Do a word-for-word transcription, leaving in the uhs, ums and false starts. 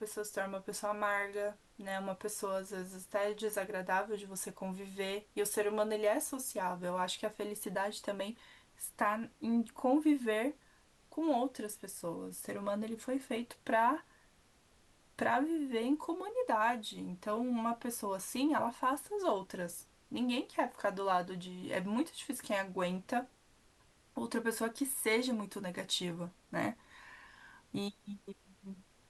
pessoa se torna uma pessoa amarga, né? Uma pessoa, às vezes, até desagradável de você conviver. E o ser humano, ele é sociável. Eu acho que a felicidade também está em conviver com outras pessoas. O ser humano, ele foi feito para para viver em comunidade. Então, uma pessoa assim, ela afasta as outras. Ninguém quer ficar do lado de... É muito difícil quem aguenta outra pessoa que seja muito negativa, né? E